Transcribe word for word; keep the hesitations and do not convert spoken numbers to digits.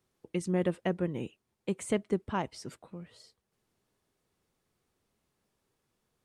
is made of ebony, except the pipes, of course.